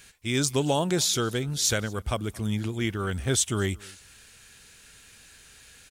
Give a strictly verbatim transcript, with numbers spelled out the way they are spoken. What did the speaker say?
He is the longest-serving Senate Republican leader in history.